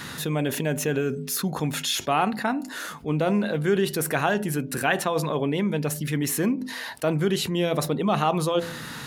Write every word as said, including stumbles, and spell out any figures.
für meine finanzielle Zukunft sparen kann. Und dann äh, würde ich das Gehalt, diese dreitausend Euro nehmen, wenn das die für mich sind. Dann würde ich mir, was man immer haben soll,